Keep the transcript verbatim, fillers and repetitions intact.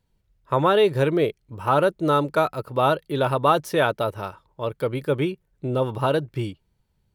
हमारे घर में, भारत नाम का अखबार इलाहाबाद से आता था, और कभी कभी, नवभारत भी